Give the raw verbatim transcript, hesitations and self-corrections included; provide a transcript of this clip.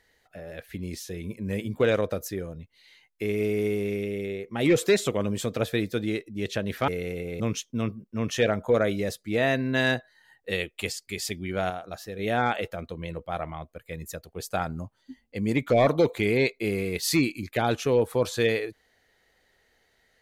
eh, finisse in, in quelle rotazioni. E... ma io stesso quando mi sono trasferito die- dieci anni fa eh, non, non, non c'era ancora E S P N eh, che, che seguiva la Serie A e tantomeno Paramount perché è iniziato quest'anno, e mi ricordo che eh, sì, il calcio forse